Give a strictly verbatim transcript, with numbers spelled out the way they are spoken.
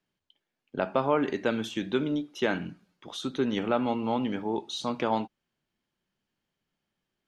La parole est à Monsieur Dominique Tian, pour soutenir l'amendement numéro cent quarante-trois.